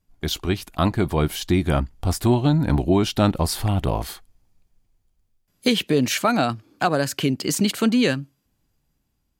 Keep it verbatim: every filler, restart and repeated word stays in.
Es spricht Anke Wolf-Steger, Pastorin im Ruhestand aus Vardorf. Ich bin schwanger, aber das Kind ist nicht von dir.